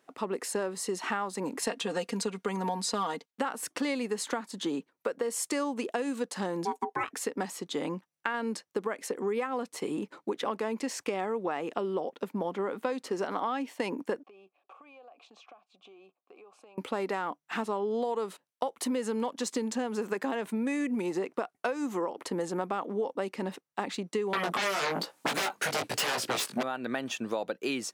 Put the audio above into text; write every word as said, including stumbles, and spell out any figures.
public services, housing, et cetera. They can sort of bring them on side. That's clearly the strategy, but there's still the overtones of the Brexit messaging and the Brexit reality, which are going to scare away a lot of moderate voters. And I think that the pre-election strategy that you're seeing played out has a lot of optimism, not just in terms of the kind of mood music, but over-optimism about what they can actually do on the ground. That Priti Patel speech that Miranda mentioned, Robert, is